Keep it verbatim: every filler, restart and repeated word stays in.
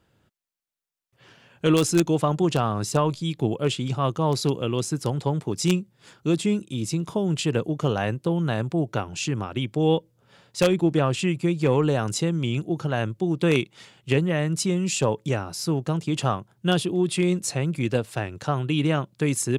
俄罗斯国防部长肖伊古二十一号告诉俄罗斯总统普京，俄军已经控制了乌克兰东南部港市马利波。肖伊古表示，约有两千名乌克兰部队仍然坚守亚速钢铁厂，那是乌军残余的反抗力量。对此，